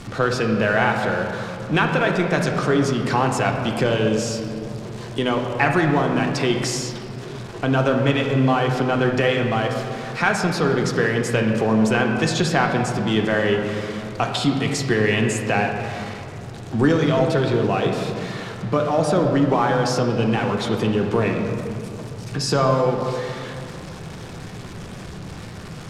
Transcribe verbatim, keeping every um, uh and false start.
person thereafter. Not that I think that's a crazy concept, because, you know, everyone that takes another minute in life, another day in life, has some sort of experience that informs them. This just happens to be a very acute experience that really alters your life, but also rewires some of the networks within your brain. So